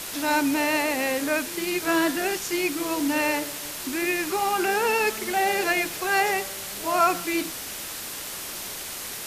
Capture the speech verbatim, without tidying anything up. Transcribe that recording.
Jamais le petit vin de Sigournay, buvons-le clair et frais, profite